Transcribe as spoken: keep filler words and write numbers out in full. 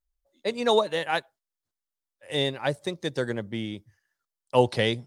And you know what? I and I think that they're going to be okay